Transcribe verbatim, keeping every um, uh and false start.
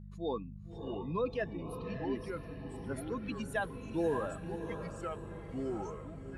Фон. Nokia тридцать за сто пятьдесят долларов.